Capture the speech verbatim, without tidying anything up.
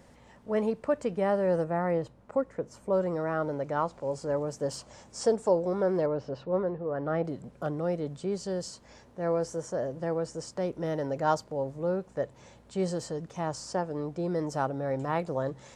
When he put together the various portraits floating around in the Gospels, there was this sinful woman, there was this woman who anointed, anointed Jesus, there was, this, uh, there was the statement in the Gospel of Luke that Jesus had cast seven demons out of Mary Magdalene.